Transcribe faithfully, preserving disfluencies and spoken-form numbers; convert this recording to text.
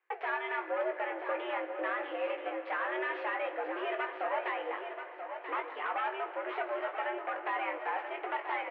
ಚಾಲನಾ ಬೋಧಕರ ಕೊಡಿ ಅಂತ ನಾನು ಹೇಳಿದ್ದೆ. ಚಾಲನಾ ಶಾಲೆ ಗಂಭೀರವಾಗಿ ತಗೋತಾ ಇಲ್ಲ. ಮತ್ ಯಾವಾಗ್ಲೂ ಪುರುಷ ಬೋಧಕರನ್ನು ಕೊಡ್ತಾರೆ ಅಂತ ಸಿಟ್ಟು ಬರ್ತಾ ಇದೆ.